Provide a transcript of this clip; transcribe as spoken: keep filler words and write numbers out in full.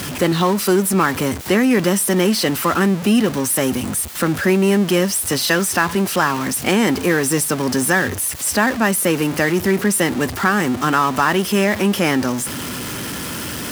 Then Whole Foods Market. They're your destination for unbeatable savings. From premium gifts to show-stopping flowers and irresistible desserts. Start by saving thirty-three percent with Prime on all body care and candles.